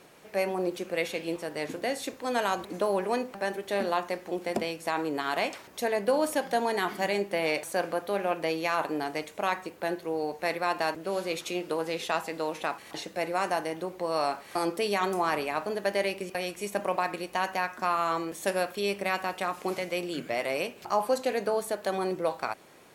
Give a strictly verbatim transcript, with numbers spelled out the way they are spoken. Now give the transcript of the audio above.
pe municipiu-reședință de județ și până la două luni pentru celelalte puncte de examinare. Cele două săptămâni aferente sărbătorilor de iarnă, deci practic pentru perioada douăzeci și cinci, douăzeci și șase, douăzeci și șapte și perioada de după întâi ianuarie, având în vedere că există probabilitatea ca să fie creată acea punte de libere, au fost cele două săptămâni blocate.